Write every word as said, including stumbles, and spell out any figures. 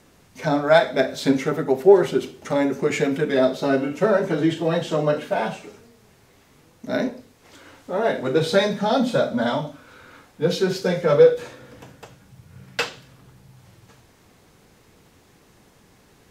counteract that centrifugal force that's trying to push him to the outside of the turn because he's going so much faster. Right? All right, with the same concept now, let's just think of it